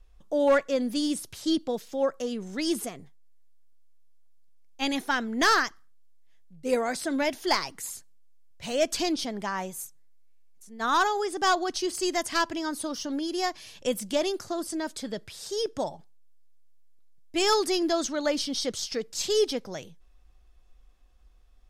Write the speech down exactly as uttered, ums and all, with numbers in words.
or in these people for a reason. And if I'm not, there are some red flags. Pay attention, guys. It's not always about what you see that's happening on social media. It's getting close enough to the people, building those relationships strategically,